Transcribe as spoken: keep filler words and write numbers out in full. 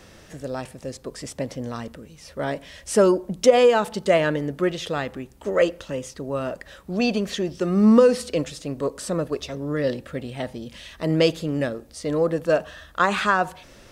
The life of those books is spent in libraries, right? So day after day I'm in the British Library, great place to work, reading through the most interesting books, some of which are really pretty heavy, and making notes in order that I have